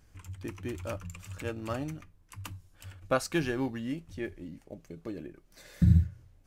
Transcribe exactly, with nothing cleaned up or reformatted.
T P à Threadmine. Parce que j'avais oublié qu'on ne pouvait pas y aller là.